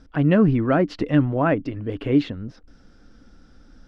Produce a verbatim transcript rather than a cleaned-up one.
I know he writes to M. White in vacations.